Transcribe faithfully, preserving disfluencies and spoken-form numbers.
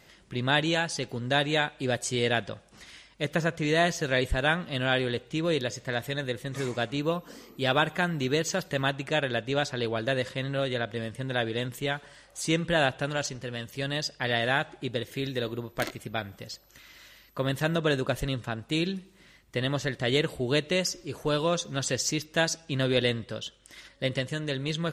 primaria, secundaria y bachillerato. Estas actividades se realizarán en horario lectivo y en las instalaciones del centro educativo y abarcan diversas temáticas relativas a la igualdad de género y a la prevención de la violencia, siempre adaptando las intervenciones a la edad y perfil de los grupos participantes. Comenzando por educación infantil, tenemos el taller Juguetes y Juegos no sexistas y no violentos. La intención del mismo es